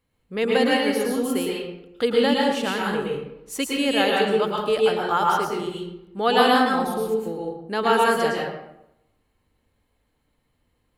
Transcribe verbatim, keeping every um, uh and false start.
منبر رسول سے قبلہ کی شان میں سکے راج الوقت کے القاب سے بھی مولانا موصوف کو نوازا جاتا